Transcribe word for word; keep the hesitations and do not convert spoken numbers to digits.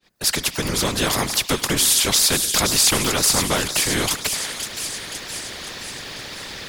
Est-ce que tu peux nous en dire un petit peu plus sur cette tradition de la cymbale turque ?